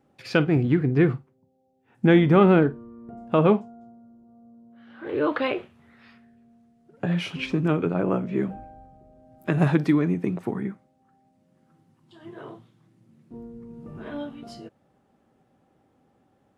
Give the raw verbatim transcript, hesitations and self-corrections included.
It's something that you can do. No, you don't. Under Hello? Are you okay? I just want you to know that I love you. And I would do anything for you. I know. I love you too.